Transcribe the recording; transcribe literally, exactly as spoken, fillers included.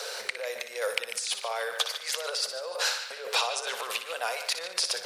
a good idea or get inspired, please let us know. Leave a positive review in iTunes. It's a